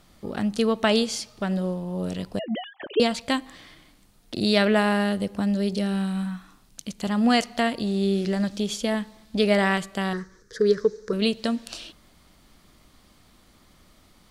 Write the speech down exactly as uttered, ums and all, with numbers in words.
Antiguo país, cuando recuerda a Briaska y habla de cuando ella estará muerta y la noticia llegará hasta su viejo pueblito.